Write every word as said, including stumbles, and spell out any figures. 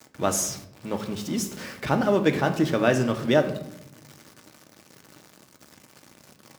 was noch nicht ist, kann aber bekanntlicherweise noch werden.